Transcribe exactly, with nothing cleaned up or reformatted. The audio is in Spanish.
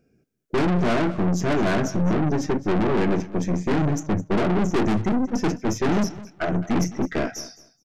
Cuenta con salas donde se promueven exposiciones temporales de distintas expresiones artísticas.